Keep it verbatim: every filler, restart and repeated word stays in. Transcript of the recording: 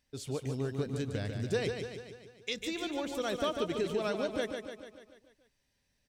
This is what Hillary Clinton did back in the day. It's even worse than I thought, though, because when I went back